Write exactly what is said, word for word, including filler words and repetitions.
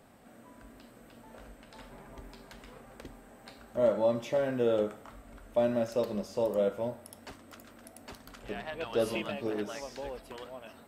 Alright, well I'm trying to find myself an assault rifle. Yeah, I had no doesn't include bullets, you want it.